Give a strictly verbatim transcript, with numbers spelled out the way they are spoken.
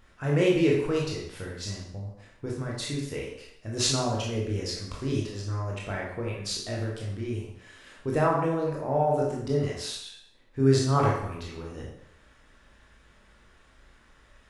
I may be acquainted, for example, with my toothache, and this knowledge may be as complete as knowledge by acquaintance ever can be, without knowing all that the dentist, who is not acquainted with it,